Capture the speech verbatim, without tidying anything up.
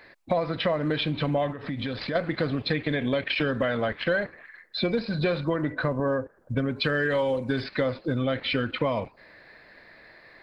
positron emission tomography just yet because we're taking it lecture by lecture. So this is just going to cover the material discussed in lecture twelve.